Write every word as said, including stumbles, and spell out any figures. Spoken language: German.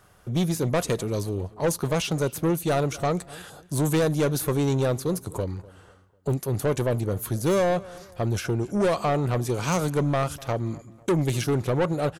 Beavis in Butthead oder so, ausgewaschen seit zwölf Jahren im Schrank, so wären die ja bis vor wenigen Jahren zu uns gekommen. Und, und heute waren die beim Friseur, haben eine schöne Uhr an, haben sie ihre Haare gemacht, haben irgendwelche schönen Klamotten an.